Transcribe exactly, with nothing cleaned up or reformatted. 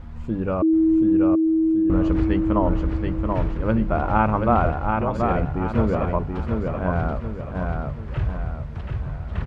fyra, fyra, fyra Champions League-final, Champions League-final. Jag vet inte, är han där? Är han där? Inte just nu i alla fall. Just nu i alla fall.